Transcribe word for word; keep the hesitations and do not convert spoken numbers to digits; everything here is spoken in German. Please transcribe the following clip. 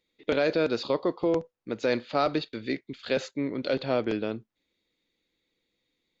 Wegbereiter des Rokoko mit seinen farbig bewegten Fresken und Altarbildern.